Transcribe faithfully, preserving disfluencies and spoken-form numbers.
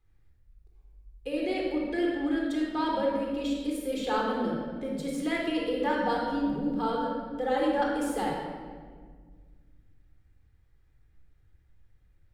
एह्‌दे उत्तर पूरब च भाबर दे किश हिस्से शामल न ते जिसलै के एह्‌दा बाकी भूभाग तराई दा हिस्सा ऐ।